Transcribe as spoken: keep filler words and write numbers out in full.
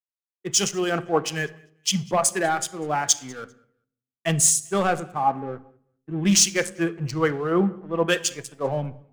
It's just really unfortunate. She busted ass for the last year and still has a toddler. At least she gets to enjoy Rue a little bit. She gets to go home